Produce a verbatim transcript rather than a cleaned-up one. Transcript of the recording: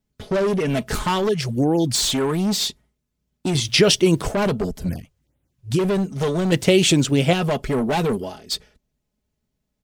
played in the College World Series is just incredible to me, given the limitations we have up here weather-wise.